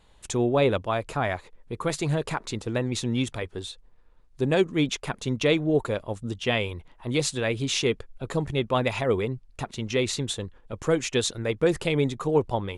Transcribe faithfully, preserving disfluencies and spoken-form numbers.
to a whaler by a kayak, requesting her captain to lend me some newspapers. The note reached Captain J. Walker of the Jane, and yesterday his ship, accompanied by the heroine, Captain J. Simpson, approached us and they both came in to call upon me.